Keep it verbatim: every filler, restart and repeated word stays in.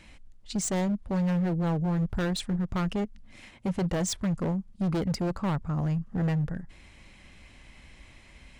she said, pulling out her well-worn purse from her pocket. "If it does sprinkle, you get into a car, Polly, remember."